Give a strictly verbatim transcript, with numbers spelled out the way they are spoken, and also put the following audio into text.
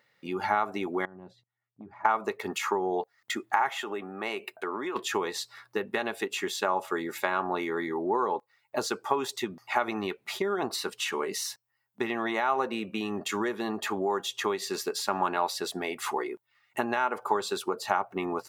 you have the awareness, you have the control to actually make the real choice that benefits yourself or your family or your world, as opposed to having the appearance of choice, but in reality being driven towards choices that someone else has made for you. And that, of course, is what's happening with